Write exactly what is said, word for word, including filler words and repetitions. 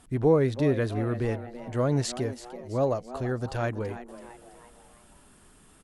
We boys did as we were bid, drawing the skiff well up clear of the tideway.